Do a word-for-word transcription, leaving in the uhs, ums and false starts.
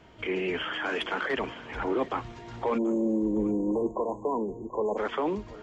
que ir al extranjero, a Europa. Con el corazón y con la razón